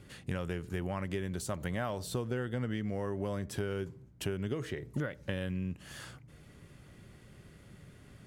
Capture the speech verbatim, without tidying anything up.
you know, they they want to get into something else, so they're going to be more willing to to negotiate. Right. And